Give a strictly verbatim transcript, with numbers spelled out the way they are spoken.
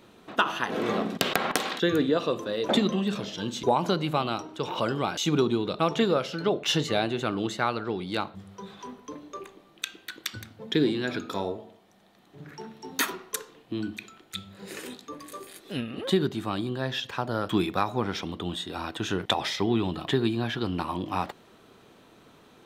大海味的，这个也很肥，这个东西很神奇，黄色的地方呢就很软，稀不溜丢的。然后这个是肉，吃起来就像龙虾的肉一样。这个应该是膏，嗯。 嗯，这个地方应该是它的嘴巴或者什么东西啊，就是找食物用的。这个应该是个囊啊。